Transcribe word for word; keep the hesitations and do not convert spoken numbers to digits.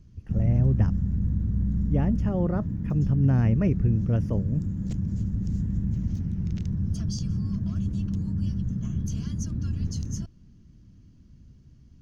แคล้วดับหยานเชารับคำทำนายไม่พึงประสงค์